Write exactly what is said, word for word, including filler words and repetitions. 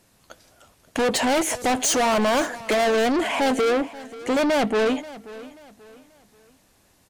Bwdhaeth Botswana, Gerrin, heddiw, Glynebwy.